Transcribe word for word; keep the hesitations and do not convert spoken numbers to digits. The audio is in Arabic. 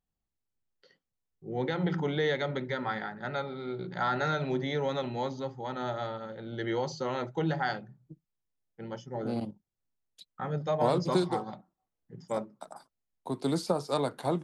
وجنب الكلية جنب الجامعة، يعني أنا ال... يعني أنا المدير وأنا الموظف وأنا اللي بيوصل، أنا في كل حاجة في المشروع ده. مم. عامل طبعا وهل بتقدر، صفحة. اتفضل. كنت لسه أسألك، هل